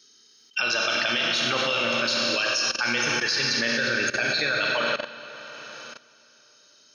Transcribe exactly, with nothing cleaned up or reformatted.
Els aparcaments no poden estar situats a més de tres-cents metres de distància de la porta.